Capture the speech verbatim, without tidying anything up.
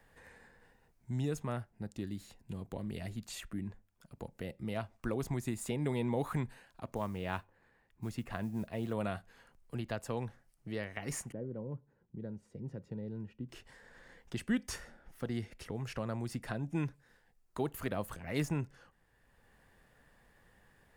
müssen wir natürlich noch ein paar mehr Hits spielen. Ein paar mehr Blasmusik-Sendungen machen, ein paar mehr Musikanten einladen. Und ich würde sagen, wir reißen gleich wieder an mit einem sensationellen Stück. Gespielt von den Klammsteiner Musikanten Gottfried auf Reisen.